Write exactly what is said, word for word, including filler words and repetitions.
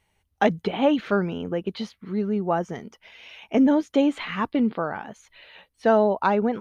a day for me, like, it just really wasn't, and those days happen for us. So, I went